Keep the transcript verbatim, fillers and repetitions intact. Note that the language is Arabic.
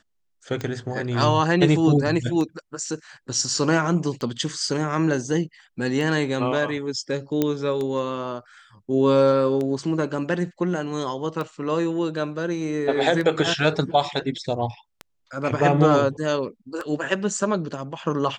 فاكر اسمه هاني اه هاني هاني فود، فود هاني ده. فود بس. بس الصينيه عنده، انت بتشوف الصينيه عامله ازاي؟ مليانه جمبري اه واستاكوزا و... و... واسمه ده جمبري بكل انواعه، باتر فلاي انا وجمبري بحب زبده. قشريات البحر دي بصراحة، انا بحبها بحب موت. ده، وبحب السمك بتاع البحر